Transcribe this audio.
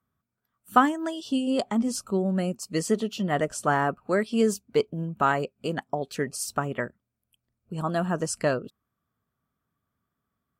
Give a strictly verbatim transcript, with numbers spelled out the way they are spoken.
Finally, he and his schoolmates visit a genetics lab where he is bitten by an altered spider. We all know how this goes.